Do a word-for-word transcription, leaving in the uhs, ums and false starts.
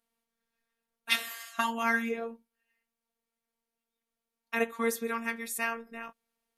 How are you? And of course, we don't have your sound now.